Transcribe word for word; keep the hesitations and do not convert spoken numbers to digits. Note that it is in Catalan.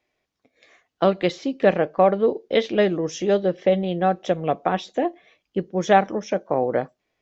El que sí que recordo és la il·lusió de fer ninots amb la pasta i posar-los a coure.